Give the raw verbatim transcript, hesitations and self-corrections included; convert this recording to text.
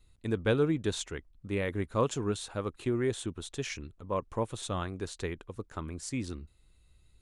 In the Bellary district, the agriculturists have a curious superstition about prophesying the state of the coming season.